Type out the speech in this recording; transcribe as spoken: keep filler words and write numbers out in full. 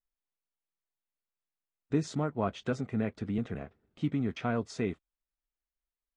This smartwatch doesn't connect to the internet, keeping your child safe.